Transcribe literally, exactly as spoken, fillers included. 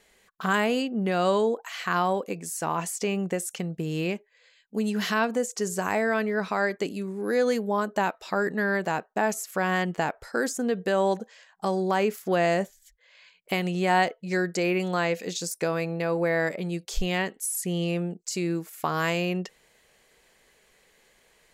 I know how exhausting this can be when you have this desire on your heart that you really want that partner, that best friend, that person to build a life with, and yet your dating life is just going nowhere and you can't seem to find